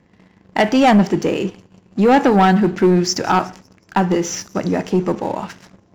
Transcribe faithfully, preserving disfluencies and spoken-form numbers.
At the end of the day, you are the one who proves to others what you are capable of.